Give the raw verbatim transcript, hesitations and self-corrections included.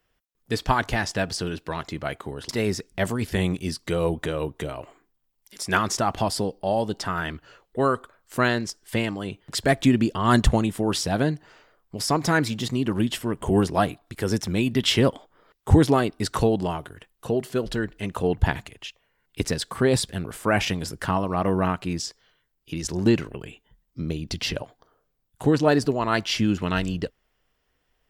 This podcast episode is brought to you by Coors. These days, everything is go, go, go. It's nonstop hustle all the time. Work, friends, family. Expect you to be on twenty-four seven? Well, sometimes you just need to reach for a Coors Light because it's made to chill. Coors Light is cold lagered, cold filtered, and cold packaged. It's as crisp and refreshing as the Colorado Rockies. It is literally made to chill. Coors Light is the one I choose when I need to